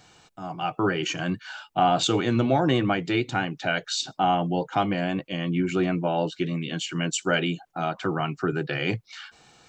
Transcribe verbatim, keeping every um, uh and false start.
um, operation. Uh, so in the morning, my daytime techs uh, will come in and usually involves getting the instruments ready uh, to run for the day.